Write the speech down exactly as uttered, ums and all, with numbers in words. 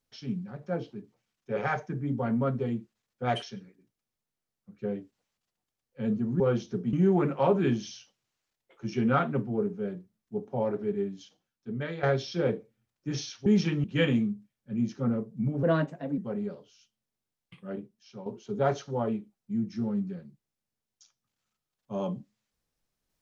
vaccine, not tested. They have to be by Monday vaccinated. Okay. And the was to be you and others, because you're not in the Board of Ed, what part of it is, the mayor has said this reason beginning, and he's going to move it on to everybody else. Right. So, so that's why you joined in. Um,